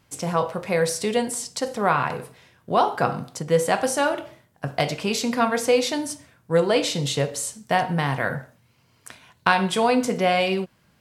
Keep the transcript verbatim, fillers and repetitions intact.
to help prepare students to thrive. Welcome to this episode of Education Conversations, Relationships That Matter. I'm joined today